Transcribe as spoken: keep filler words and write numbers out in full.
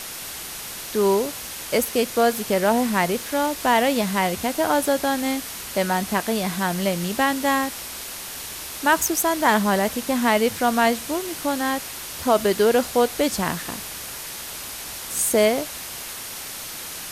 دو، اسکیت بازی که راه حریف را برای حرکت آزادانه به منطقه حمله می‌بندد، مخصوصاً در حالتی که حریف را مجبور می‌کند تا به دور خود بچرخد. سه،